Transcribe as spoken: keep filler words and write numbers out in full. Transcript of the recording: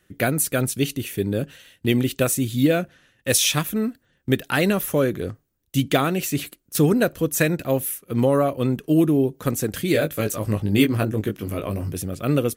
ganz, ganz wichtig finde, nämlich, dass sie hier es schaffen, mit einer Folge, die gar nicht sich zu hundert Prozent auf Mora und Odo konzentriert, weil es auch noch eine Nebenhandlung gibt und weil auch noch ein bisschen was anderes